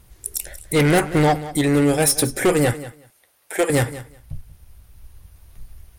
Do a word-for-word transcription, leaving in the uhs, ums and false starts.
Et maintenant il ne me reste plus rien, plus rien.